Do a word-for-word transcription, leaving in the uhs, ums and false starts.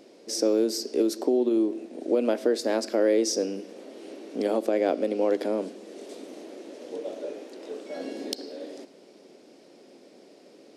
So it was it was cool to win my first NASCAR race, and you know, hopefully I got many more to come.